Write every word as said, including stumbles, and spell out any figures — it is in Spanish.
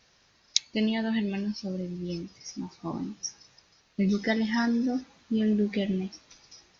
Tenía dos hermanos sobrevivientes más jóvenes, el duque Alejandro y el duque Ernesto.